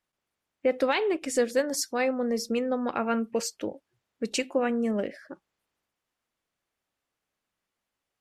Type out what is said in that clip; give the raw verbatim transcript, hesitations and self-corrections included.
Рятувальники завжди на своєму незмінному аванпосту – в очікуванні лиха.